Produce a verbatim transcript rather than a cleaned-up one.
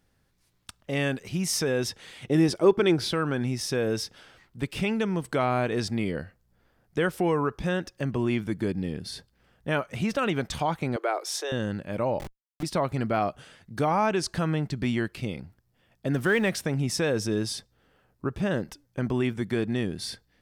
And he says, in his opening sermon, he says, "The kingdom of God is near. Therefore, repent and believe the good news." Now, he's not even talking about sin at all. He's talking about God is coming to be your king. And the very next thing he says is, repent and believe the good news.